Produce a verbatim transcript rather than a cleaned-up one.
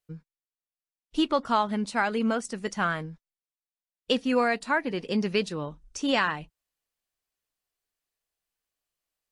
People call him Charlie most of the time. If you are a targeted individual, T I